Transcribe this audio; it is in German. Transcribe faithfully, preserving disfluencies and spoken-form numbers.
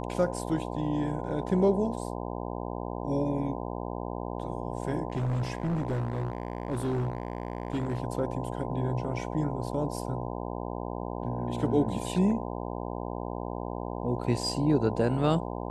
Sacks durch die äh, Timberwolves. Und wer, gegen wen spielen die denn dann? Also gegen welche zwei Teams könnten die denn schon spielen? Was war das denn? Ich glaube O K C. O K C oder Denver.